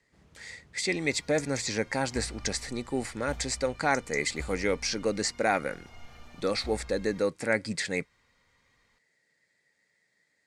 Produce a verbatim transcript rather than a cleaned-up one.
Chcieli mieć pewność, że każdy z uczestników ma czystą kartę, jeśli chodzi o przygody z prawem. Doszło wtedy do tragicznej